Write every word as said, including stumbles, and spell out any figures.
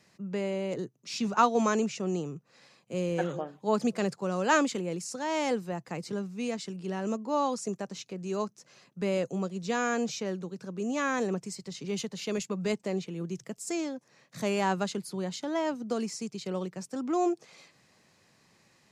בשבעה רומנים שונים. נכון. רואות מכאן את כל העולם של יעל ישראל, והקיץ של אביה של גילה אלמגור, סמטת השקדיות באומריג'אן של דורית רביניאן, למטיס יש את השמש בבטן של יהודית קציר, חיי האהבה של צוריה שלו, דולי סיטי של אורלי קסטלבלום.